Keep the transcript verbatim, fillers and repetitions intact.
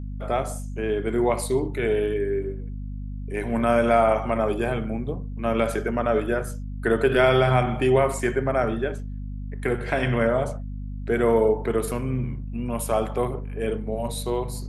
eh, del Iguazú, que es una de las maravillas del mundo, una de las siete maravillas. Creo que ya las antiguas siete maravillas, creo que hay nuevas, pero, pero son unos saltos hermosos,